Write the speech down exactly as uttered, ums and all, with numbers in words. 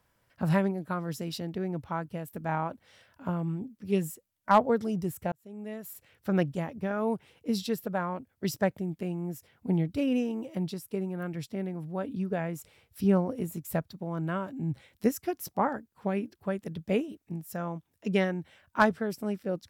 of having a conversation, doing a podcast about, um, because outwardly discussing this from the get-go is just about respecting things when you're dating and just getting an understanding of what you guys feel is acceptable and not. And this could spark quite, quite the debate. And so, again, I personally feel it's